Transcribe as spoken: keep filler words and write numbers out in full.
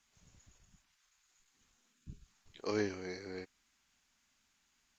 ओए ओए ओए।